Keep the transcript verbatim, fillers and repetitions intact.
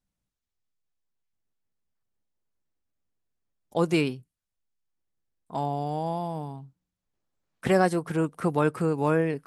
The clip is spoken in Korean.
어디? 어. 그래가지고 그, 그 뭘, 그 뭘,